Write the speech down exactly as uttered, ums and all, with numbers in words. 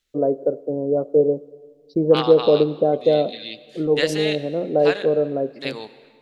Like करते हैं या फिर सीज़न हाँ, के हाँ। अकॉर्डिंग क्या-क्या बेसिकली लोगों जैसे ने है ना हर लाइक और अनलाइक किया। देखो